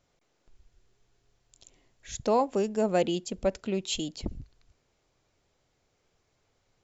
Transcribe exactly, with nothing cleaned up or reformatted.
что вы говорите подключить